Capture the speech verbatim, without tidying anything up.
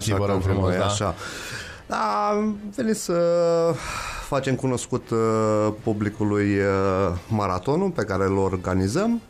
Și vă rog frumos, da. Așa. Da, am venit să facem cunoscut uh, publicului uh, maratonul pe care îl organizăm.